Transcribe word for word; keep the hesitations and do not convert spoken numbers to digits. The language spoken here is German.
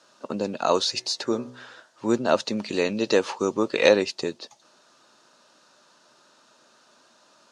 und ein Aussichtsturm wurden auf dem Gelände der Vorburg errichtet.